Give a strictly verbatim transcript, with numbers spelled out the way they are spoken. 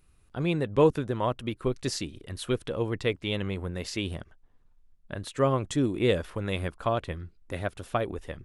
I mean that both of them ought to be quick to see and swift to overtake the enemy when they see him, and strong too if, when they have caught him, they have to fight with him.